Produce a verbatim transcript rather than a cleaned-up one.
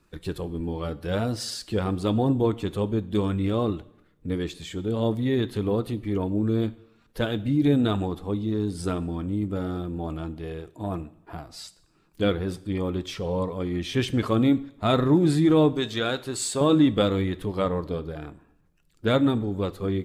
کتاب مقدس که همزمان با کتاب دانیال نوشته شده حاوی اطلاعاتی پیرامون تعبیر نمادهای زمانی و مانند آن هست. در حزقیال چهار آیه شش می‌خوانیم هر روزی را به جهت سالی برای تو قرار دادم. در نبوت‌های